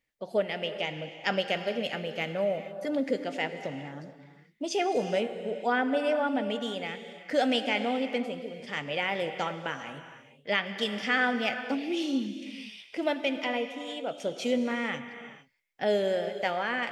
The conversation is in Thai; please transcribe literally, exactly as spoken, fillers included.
ก็คนอเมริกันมันอเมริกันก็จะมีอเมริกาโน่ซึ่งมันคือกาแฟผสมน้ำไม่ใช่ว่าอุ่นไม่ว่าไม่ได้ว่ามันไม่ดีนะคืออเมริกาโน่นี่เป็นสิ่งที่อุ่นขาดไม่ได้เลยตอนบ่ายหลังกินข้าวเนี่ยต้องมีคือมันเป็นอะไรที่แบบสดชื่นมากเออแต่ว่า